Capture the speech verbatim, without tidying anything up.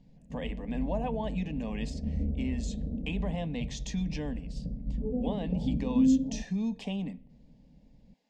for Abram. And what I want you to notice is Abraham makes two journeys. One, he goes to Canaan.